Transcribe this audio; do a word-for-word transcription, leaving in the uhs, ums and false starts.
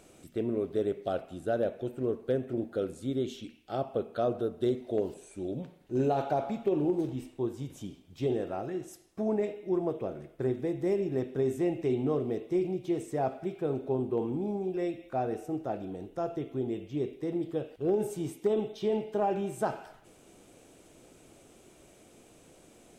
sistemelor de repartizare a costurilor pentru încălzire și apă caldă de consum, la capitolul unu, dispoziții generale, spune următoarele. Prevederile prezentei norme tehnice se aplică în condominiile care sunt alimentate cu energie termică în sistem centralizat.